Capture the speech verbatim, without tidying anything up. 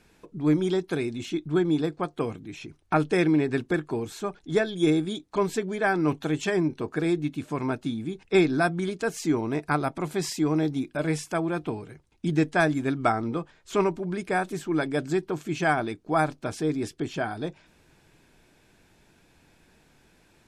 duemilatredici duemilaquattordici. Al termine del percorso, gli allievi conseguiranno trecento crediti formativi e l'abilitazione alla professione di restauratore. I dettagli del bando sono pubblicati sulla Gazzetta Ufficiale, quarta serie speciale,